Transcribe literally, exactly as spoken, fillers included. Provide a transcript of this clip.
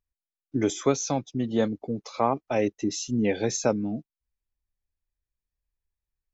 Le soixante millième contrat a été signé récemment.